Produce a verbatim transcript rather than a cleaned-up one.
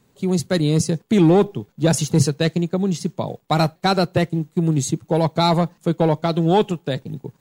que uma experiência piloto de assistência técnica municipal. Para cada técnico que o município colocava, foi colocado um outro técnico.